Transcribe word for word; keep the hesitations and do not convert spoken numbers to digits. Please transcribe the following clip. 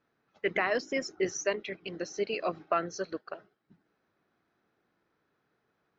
The diocese is centered in the city of Banja Luka.